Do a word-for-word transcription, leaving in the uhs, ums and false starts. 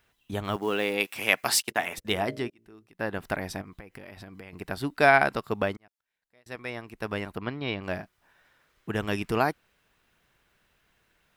yang nggak boleh kayak pas kita S D aja gitu, kita daftar S M P ke S M P yang kita suka atau ke banyak ke S M P yang kita banyak temennya, ya nggak, udah nggak gitu lagi.